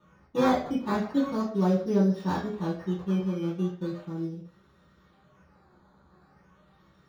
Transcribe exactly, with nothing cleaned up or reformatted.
Yeah, she passed herself lightly on the side of the couch and cleaned her lovely face on me.